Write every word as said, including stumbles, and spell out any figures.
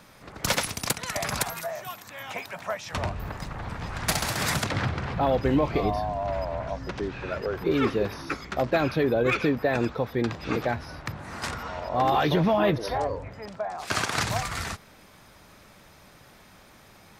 Keep the pressure on. Oh, I've been rocketed. Oh, I've reduced that roof. Jesus. I'm down two though. There's two down coughing in the gas. Oh, he survived.